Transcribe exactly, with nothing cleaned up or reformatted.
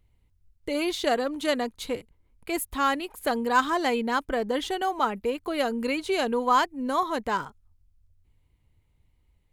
તે શરમજનક છે કે સ્થાનિક સંગ્રહાલયના પ્રદર્શનો માટે કોઈ અંગ્રેજી અનુવાદ નહોતા.